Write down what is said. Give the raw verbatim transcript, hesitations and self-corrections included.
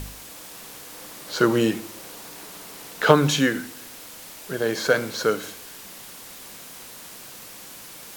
So we come to you with a sense of